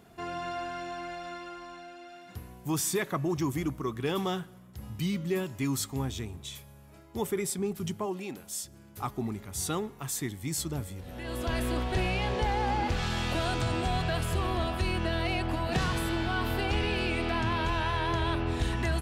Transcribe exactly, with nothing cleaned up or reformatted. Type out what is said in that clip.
Você acabou de ouvir o programa Bíblia, Deus com a Gente. Um oferecimento de Paulinas, a comunicação a serviço da vida. Deus vai surpreender quando muda sua vida e curar sua ferida.